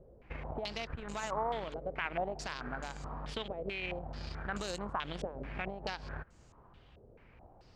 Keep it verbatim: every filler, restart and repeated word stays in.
เพียงได้พิมพ์ วาย โอ แล้วก็ตามด้วยเลขสามแล้วก็ส่งไปที่นัมเบอร์หนึ่งสามหนึ่งสามเท่านี้ก็